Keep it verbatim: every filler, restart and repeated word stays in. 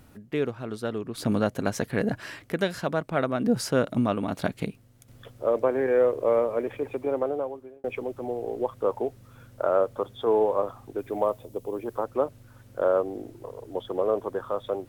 ډیرو هلو ځلو وروسته مو دا ترلاسه کړې ده که دغه خبر په اړه باندې اوس معلومات راکړئ. بله علي خیل صاحب ډېره مننه. اول د چې موږ ته مو وخت راکړو تر څو د جومات د پروژې په هکله مسلمانانو ته خاصا